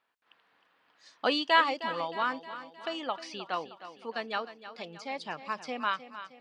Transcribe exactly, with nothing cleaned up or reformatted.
我依家喺銅鑼灣飛樂士道附近有停車場泊車嗎